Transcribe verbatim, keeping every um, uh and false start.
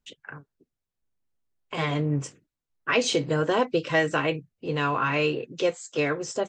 And I should know that because I, you know, I get scared with stuff